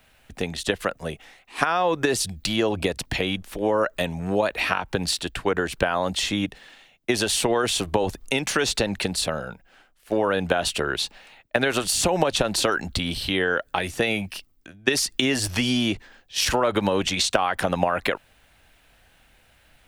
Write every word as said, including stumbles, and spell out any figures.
things differently. How this deal gets paid for and what happens to Twitter's balance sheet is a source of both interest and concern for investors. And there's so much uncertainty here. I think this is the shrug emoji stock on the market.